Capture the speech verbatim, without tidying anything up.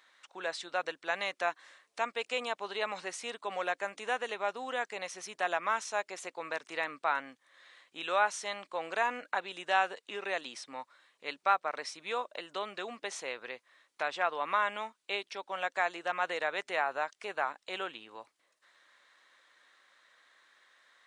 la ciudad del planeta, tan pequeña podríamos decir como la cantidad de levadura que necesita la masa que se convertirá en pan, y lo hacen con gran habilidad y realismo. El Papa recibió el don de un pesebre, tallado a mano, hecho con la cálida madera veteada que da el olivo.